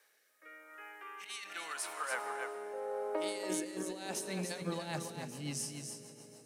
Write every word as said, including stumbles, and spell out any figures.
He endures forever. He is everlasting to everlasting. He's, he's